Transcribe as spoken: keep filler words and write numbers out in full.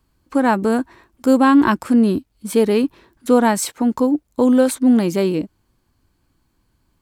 फोराबो गोबां आखुनि, जेरै जरा सिफुंखौ औलस बुंनाय जायो।